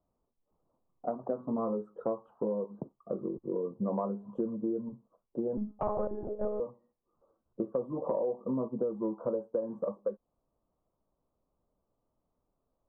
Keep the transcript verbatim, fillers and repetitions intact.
Einfach ganz normales Kraftsport, also so normales Gym gehen. gehen. Aber ich versuche auch immer wieder so Calisthenics-Aspekte